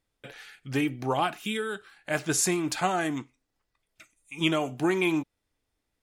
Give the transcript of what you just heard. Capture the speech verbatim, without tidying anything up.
they brought here at the same time, you know, bringing